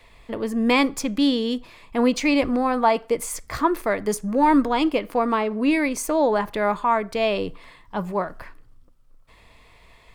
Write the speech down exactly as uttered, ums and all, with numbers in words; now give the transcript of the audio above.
It was meant to be, and we treat it more like this comfort, this warm blanket for my weary soul after a hard day of work.